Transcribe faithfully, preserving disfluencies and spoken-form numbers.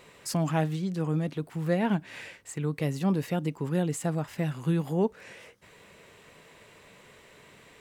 sont ravis de remettre le couvert. C'est l'occasion de faire découvrir les savoir-faire ruraux